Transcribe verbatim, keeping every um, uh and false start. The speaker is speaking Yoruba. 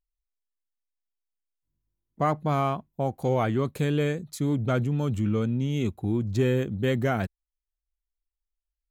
Pápá ọkọ̀ ayọ́kẹ́lẹ́ tí ó gbajúmọ̀ jùlọ ní Èkó jẹ́ Berger